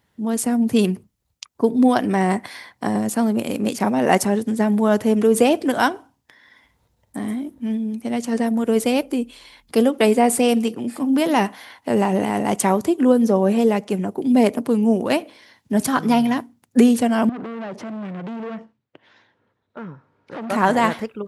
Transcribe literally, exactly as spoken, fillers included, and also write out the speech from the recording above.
Mua xong thì cũng muộn mà, ờ, xong rồi mẹ mẹ cháu bảo là cháu ra mua thêm đôi dép nữa. Đấy, ừ, thế là cháu ra mua đôi dép thì cái lúc đấy ra xem thì cũng không biết là là là là cháu thích luôn rồi hay là kiểu nó cũng mệt nó buồn ngủ ấy, nó chọn nhanh lắm, đi cho nó một đôi vào chân là nó đi luôn, Ờ, không có tháo thể là ra. thích luôn.